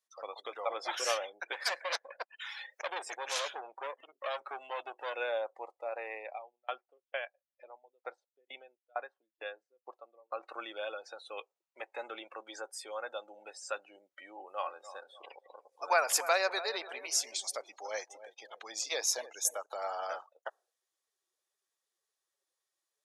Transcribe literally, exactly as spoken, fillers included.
farò ascoltarlo sicuramente. Vabbè, secondo me comunque è anche un modo per portare a un altro, cioè era un modo per sperimentare sul jazz, portandolo a un altro livello, nel senso mettendo l'improvvisazione, dando un messaggio in più, no, nel no, senso... No. Ma guarda, se vai a vedere i primissimi sono stati poeti, perché la poesia è sempre stata...